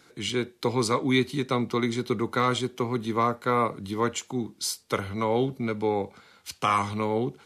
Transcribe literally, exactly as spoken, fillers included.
že toho zaujetí je tam tolik, že to dokáže toho diváka, divačku strhnout nebo vtáhnout.